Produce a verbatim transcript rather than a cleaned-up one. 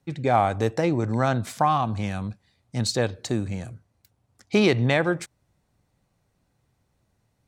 God that they would run from Him instead of to Him. He had never